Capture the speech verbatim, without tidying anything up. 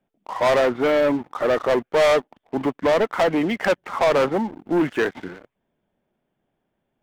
Xorazm, Qoraqalpoq hududlari qadimiy Katta Xorazm o'lkasi.